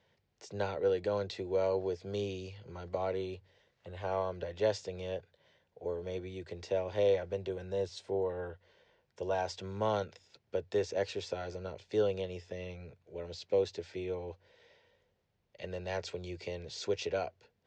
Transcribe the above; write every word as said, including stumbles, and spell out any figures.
it's not really going too well with me, my body, and how I'm digesting it. Or maybe you can tell, hey, I've been doing this for the last month, but this exercise, I'm not feeling anything, what I'm supposed to feel. And then that's when you can switch it up.